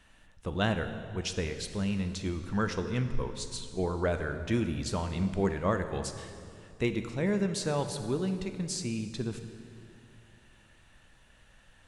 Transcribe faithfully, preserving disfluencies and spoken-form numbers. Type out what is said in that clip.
The latter, which they explain into commercial imposts, or rather duties on imported articles, they declare themselves willing to concede to the